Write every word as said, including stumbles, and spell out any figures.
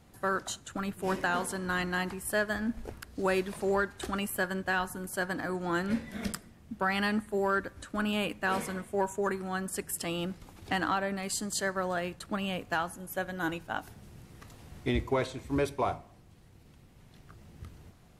Birch, twenty-four thousand nine hundred ninety-seven dollars. Wade Ford, twenty-seven thousand seven hundred one dollars. Brannon Ford, twenty-eight thousand four hundred forty-one dollars and sixteen cents. And AutoNation Chevrolet, twenty-eight thousand seven hundred ninety-five dollars. Any questions for Miz Black?